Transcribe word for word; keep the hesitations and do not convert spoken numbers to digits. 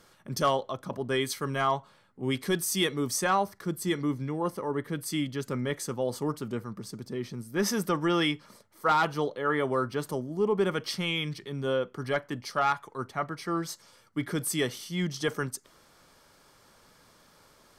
until a couple days from now. We could see it move south, could see it move north, or we could see just a mix of all sorts of different precipitations. This is the really fragile area where just a little bit of a change in the projected track or temperatures, we could see a huge difference.